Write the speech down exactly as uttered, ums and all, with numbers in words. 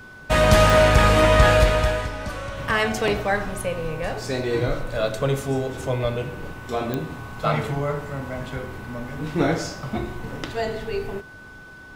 I'm twenty-four from San Diego. San Diego. Uh, twenty-four from London. London. twenty-four from Rancho Cucamonga. Nice. twenty-three from